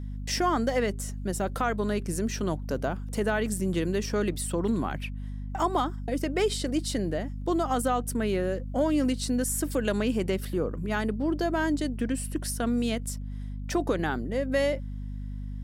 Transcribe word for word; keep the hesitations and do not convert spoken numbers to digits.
Şu anda evet, mesela karbon ayak izim şu noktada, tedarik zincirimde şöyle bir sorun var. Ama işte beş yıl içinde bunu azaltmayı, on yıl içinde sıfırlamayı hedefliyorum. Yani burada bence dürüstlük, samimiyet çok önemli ve